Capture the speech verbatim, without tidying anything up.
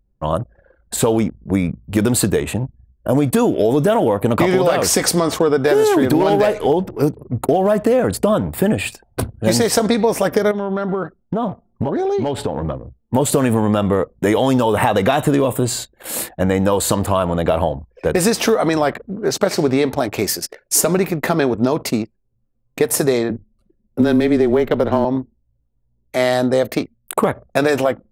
on. So we, we give them sedation, and we do all the dental work in a couple of hours. You do like six months worth of dentistry yeah, in one day? All, all right there. It's done. Finished. And you say some people, it's like they don't remember? No. Really? Most don't remember. Most don't even remember. They only know how they got to the office, and they know sometime when they got home. That is this true? I mean, like, especially with the implant cases, somebody could come in with no teeth, get sedated, and then maybe they wake up at home, and they have teeth. Correct. And they're like,